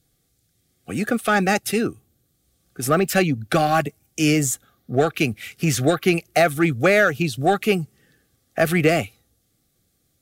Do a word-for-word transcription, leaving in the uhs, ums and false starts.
Well, you can find that too. Because let me tell you, God is working. He's working everywhere. He's working every day.